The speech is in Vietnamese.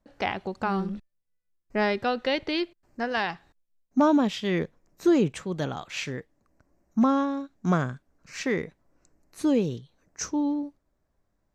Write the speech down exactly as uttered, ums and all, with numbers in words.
tất cả của con. Ừ. Rồi câu kế tiếp đó là 妈妈是最初的老师。妈妈是最初